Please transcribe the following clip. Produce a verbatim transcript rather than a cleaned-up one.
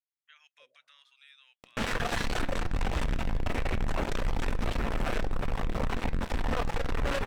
Viajo para Estados Unidos, pa.